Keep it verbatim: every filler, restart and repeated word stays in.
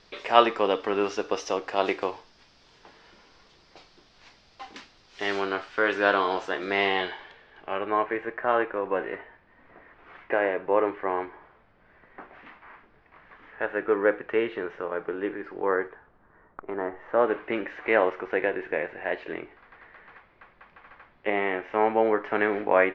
calico that produced the pastel calico. And when I first got him, I was like, man, I don't know if it's a calico, but the guy I bought him from has a good reputation, so I believe his word. And I saw the pink scales because I got this guy as a hatchling. And some of them were turning white,